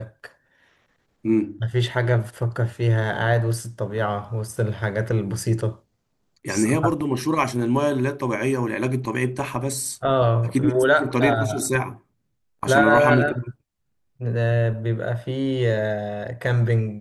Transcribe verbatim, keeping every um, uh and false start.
امم. مفيش حاجة بتفكر فيها، قاعد وسط الطبيعة، وسط الحاجات البسيطة. يعني هي برضو مشهورة عشان المياه اللي هي الطبيعية والعلاج الطبيعي بتاعها بس. اه أكيد مش هسافر ولا طريق اتناشر آه ساعة لا عشان أروح لا لا أعمل لا كده. ده بيبقى فيه آه كامبينج